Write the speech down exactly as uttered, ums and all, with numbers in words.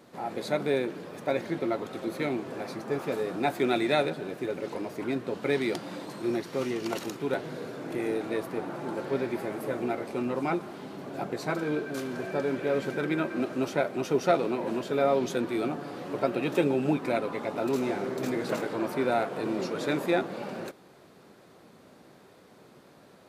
A pesar de estar escrito en la Constitución la existencia de nacionalidades, es decir, el reconocimiento previo de una historia y de una cultura que les, les puede diferenciar de una región normal, a pesar de, de estar empleado ese término, no, no, se, ha, no se ha usado, ¿no? O no se le ha dado un sentido, ¿no? Por tanto, yo tengo muy claro que Cataluña tiene que ser reconocida en su esencia.